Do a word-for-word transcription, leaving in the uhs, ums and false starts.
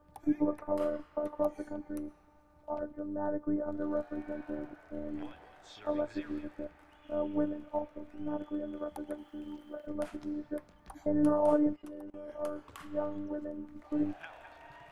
People of color across the country are dramatically underrepresented in elected leadership. Uh, women also dramatically underrepresented in elected leadership. And in our audience today there are young women, including